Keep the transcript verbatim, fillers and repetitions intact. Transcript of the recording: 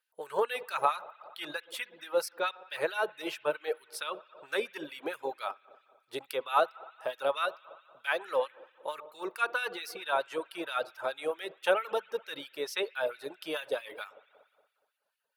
उन्होंने कहा कि लच्छित दिवस का पहला देश भर में उत्सव नई दिल्ली में होगा, जिनके बाद हैदराबाद, बैंगलोर और कोलकाता जैसी राज्यों की राजधानियों में चरणबद्ध तरीके से आयोजन किया जाएगा।